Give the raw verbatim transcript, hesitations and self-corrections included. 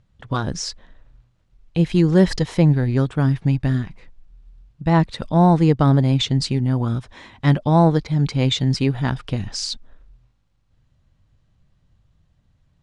It was, "If you lift a finger, you'll drive me back. Back to all the abominations you know of, and all the temptations you half guess."